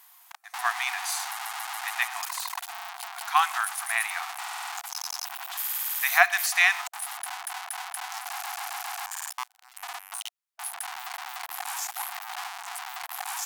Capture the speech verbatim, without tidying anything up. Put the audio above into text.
and Parmenas, and Nicholas, a convert from Antioch. They had them stand...